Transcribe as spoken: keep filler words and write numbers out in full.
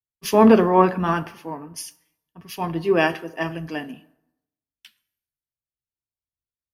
performed at a Royal Command performance, and performed a duet with Evelyn Glennie.